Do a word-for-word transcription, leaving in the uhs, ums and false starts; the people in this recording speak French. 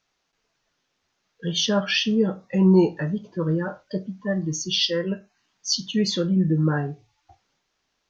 Richard Scheer est né à Victoria, capitale des Seychelles, située sur l'île de Mahé.